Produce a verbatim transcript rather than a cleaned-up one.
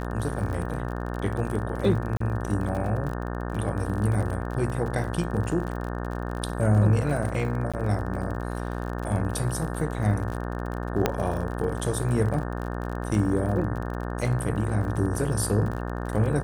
cũng rất là mệt đấy. Cái công việc của em thì nó gọi là như nào nhỉ, hơi theo ca kíp một chút. À, nghĩa là em làm um, chăm sóc khách hàng của uh, của cho doanh nghiệp á, thì um, em phải đi làm từ rất là sớm. Có nghĩa là